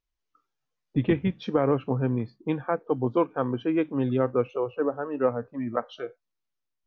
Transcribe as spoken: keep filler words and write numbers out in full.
دیگه هیچی براش مهم نیست. این حتی بزرگ هم بشه، یک میلیارد داشته باشه، به همین راحتی میبخشه.